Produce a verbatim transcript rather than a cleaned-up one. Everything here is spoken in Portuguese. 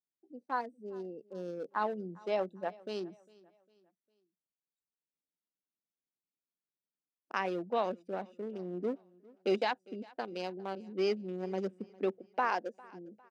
De fazer, eh, álcool em gel, tu já fez? Ah, eu gosto, eu acho lindo. Eu já fiz também algumas vezes, menina, mas eu fico preocupada, assim.